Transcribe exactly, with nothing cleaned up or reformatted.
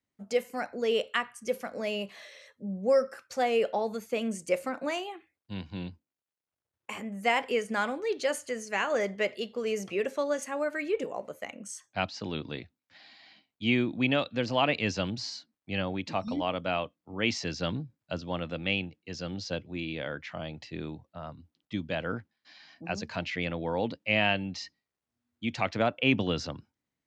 differently, act differently, work, play, all the things differently. Mm-hmm. And that is not only just as valid, but equally as beautiful as however you do all the things. Absolutely. You, we know there's a lot of isms. You know, we talk a lot about racism as one of the main isms that we are trying to um, do better as a country and a world. And you talked about ableism.